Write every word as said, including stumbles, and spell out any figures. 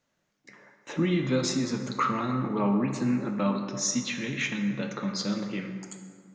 Three verses of the Quran were written about a situation that concerned him.